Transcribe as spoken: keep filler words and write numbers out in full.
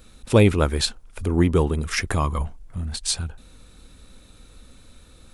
Flav levies for the rebuilding of Chicago, Ernest said.